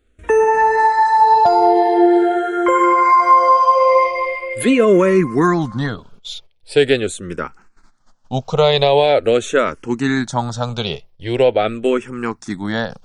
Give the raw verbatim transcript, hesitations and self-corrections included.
브이오에이 World News 세계 뉴스입니다. 우크라이나와 러시아, 독일 정상들이 유럽 안보 협력 기구에